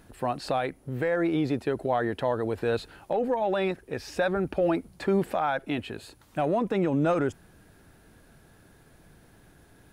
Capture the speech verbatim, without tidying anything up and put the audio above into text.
Front sight, very easy to acquire your target with this. Overall length is seven point two five inches. Now one thing you'll notice,